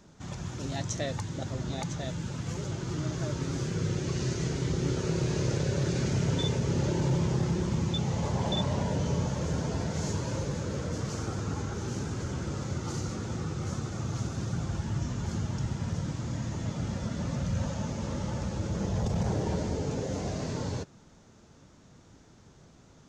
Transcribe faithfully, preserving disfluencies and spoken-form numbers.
Punya cek, bakal punya cek.